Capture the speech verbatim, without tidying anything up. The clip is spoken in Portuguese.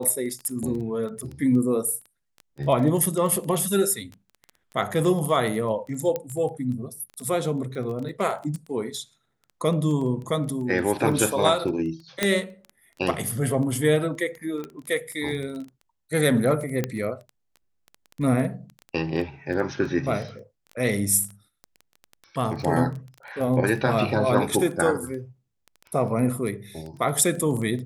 isto do, uh, do Pingo Doce. Olha, eu vou fazer, vamos, vamos fazer assim. Pá, cada um vai, ó, eu vou, vou ao Pingo Doce, tu vais ao Mercadona e pá, e depois, quando, quando É, voltamos formos a falar falar, sobre isso. é, pá, e É. depois vamos ver o que é que, o que é que, o que é que é melhor, o que é que é pior, não é? É, é, é, vamos fazer Pá, isso. é isso. Pá, Vá. pronto, Olha, pronto, está a pá, ficar já olha, um gostei pouco de te tarde. ouvir. Está bem, Rui. É. Pá, gostei de te ouvir.